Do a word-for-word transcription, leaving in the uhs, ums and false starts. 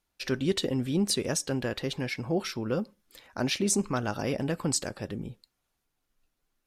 Er studierte in Wien zuerst an der Technischen Hochschule, anschließend Malerei an der Kunstakademie.